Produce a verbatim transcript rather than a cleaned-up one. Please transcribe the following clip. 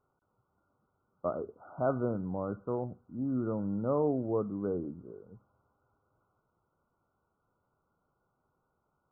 By heaven, Marshall, you don't know what rage is.